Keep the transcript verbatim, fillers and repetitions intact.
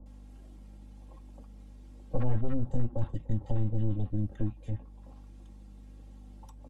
But I didn't think that it contained any living creature.